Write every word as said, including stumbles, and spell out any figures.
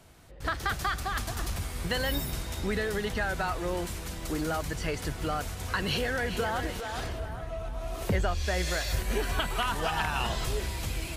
Villains, we don't really care about rules. We love the taste of blood. And hero blood is our favorite. Wow.